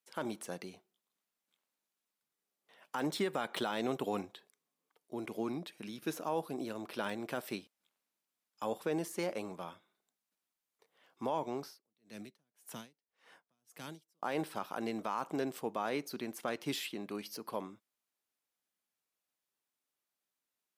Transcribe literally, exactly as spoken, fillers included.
Hamidsadeh. Antje war klein und rund. Und rund lief es auch in ihrem kleinen Café, auch wenn es sehr eng war. Morgens und in der Mittagszeit war es gar nicht so einfach, an den Wartenden vorbei zu den zwei Tischchen durchzukommen.